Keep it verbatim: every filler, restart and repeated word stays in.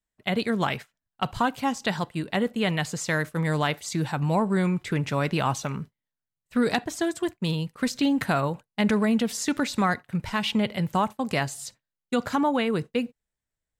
Edit Your Life, a podcast to help you edit the unnecessary from your life so you have more room to enjoy the awesome. Through episodes with me, Christine Coe, and a range of super smart, compassionate, and thoughtful guests, you'll come away with big